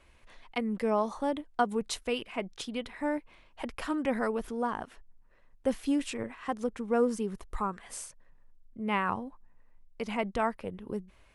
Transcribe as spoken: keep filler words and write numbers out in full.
And girlhood, of which fate had cheated her, had come to her with love. The future had looked rosy with promise. Now it had darkened with